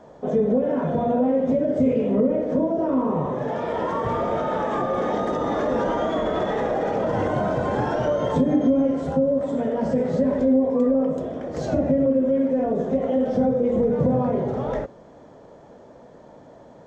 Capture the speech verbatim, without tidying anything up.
The winner, by the way, to the team, red corner. Two great sportsmen, that's exactly what we love. Step in with the Ringdales, get their trophies with pride.